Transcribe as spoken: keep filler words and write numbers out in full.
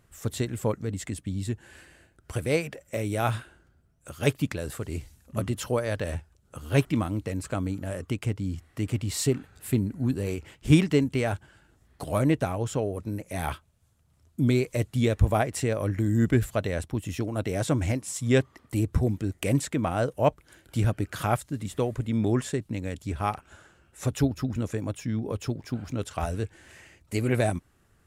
fortælle folk, hvad de skal spise. Privat er jeg rigtig glad for det, og det tror jeg da rigtig mange danskere mener, at det kan de, det kan de selv finde ud af. Hele den der grønne dagsorden er med, at de er på vej til at løbe fra deres positioner. Det er, som Hans siger, det er pumpet ganske meget op. De har bekræftet, de står på de målsætninger, de har for to tusind og femogtyve og to tusind og tredive. Det vil være